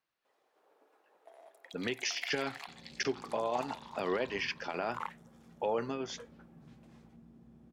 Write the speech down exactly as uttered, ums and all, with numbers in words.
The mixture took on a reddish color, almost